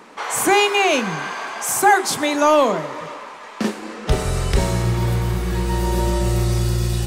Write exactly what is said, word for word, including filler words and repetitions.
Singing, Search Me, Lord.